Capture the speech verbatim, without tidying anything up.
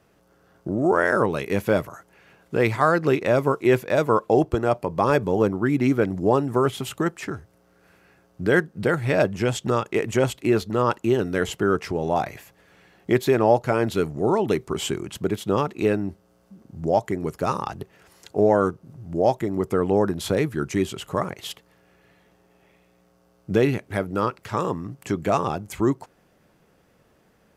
Rarely, if ever. They hardly ever, if ever, open up a Bible and read even one verse of Scripture. Their their head just not it just is not in their spiritual life. It's in all kinds of worldly pursuits, but it's not in walking with God or walking with their Lord and Savior, Jesus Christ. They have not come to God through Christ.